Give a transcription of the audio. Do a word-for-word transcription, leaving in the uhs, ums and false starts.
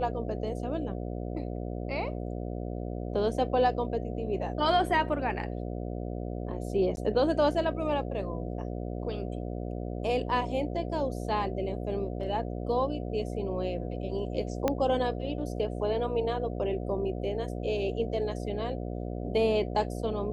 la competencia, ¿verdad? ¿Eh? Todo sea por la competitividad. Todo sea por ganar. Así es. Entonces te voy a hacer la primera pregunta. Quinty. El agente causal de la enfermedad COVID diecinueve es un coronavirus que fue denominado por el Comité eh, Internacional de Taxonomía